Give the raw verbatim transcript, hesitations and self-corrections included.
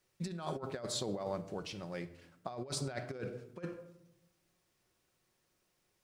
did not work out so well, unfortunately. Uh, wasn't that good. But